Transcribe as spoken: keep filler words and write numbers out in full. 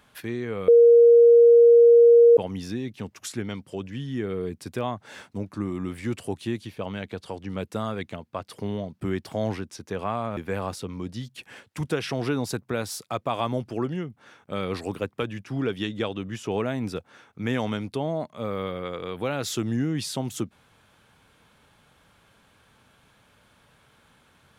fait euh, uniformisés, qui ont tous les mêmes produits, euh, et cetera. Donc le, le vieux troquet qui fermait à quatre heures du matin avec un patron un peu étrange, et cetera. Des verres à somme modique. Tout a changé dans cette place, apparemment pour le mieux. Euh, je regrette pas du tout la vieille gare de bus Eurolines, mais en même temps, euh, voilà, ce mieux, il semble se